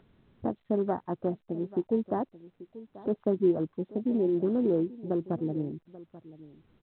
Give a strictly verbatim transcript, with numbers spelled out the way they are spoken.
Per salvar aquesta dificultat, se seguí el procediment d'una llei del Parlament.